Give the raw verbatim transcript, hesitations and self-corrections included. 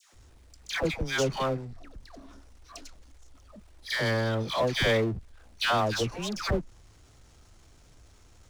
Taking this one. And okay. Now the thing